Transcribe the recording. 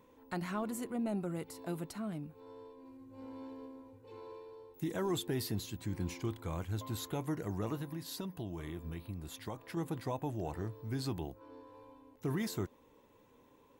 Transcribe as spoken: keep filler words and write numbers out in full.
And how does it remember it over time? The Aerospace Institute in Stuttgart has discovered a relatively simple way of making the structure of a drop of water visible. The research